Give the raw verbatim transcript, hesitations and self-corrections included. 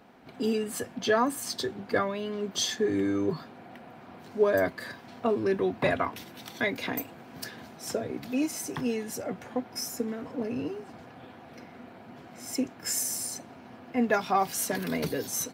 is just going to work a little better. Okay, so this is approximately six and a half centimeters.